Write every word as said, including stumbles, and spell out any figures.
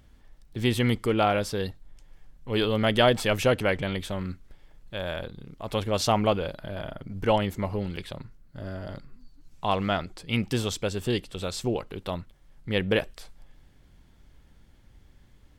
det finns ju mycket att lära sig. Och de här guides, jag försöker verkligen liksom eh, att de ska vara samlade, eh, bra information liksom, eh, allmänt, inte så specifikt och så här svårt, utan mer brett.